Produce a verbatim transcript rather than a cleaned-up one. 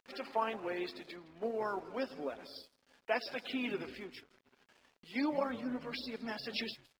have to find ways to do more with less. That's the key to the future. You are University of Massachusetts.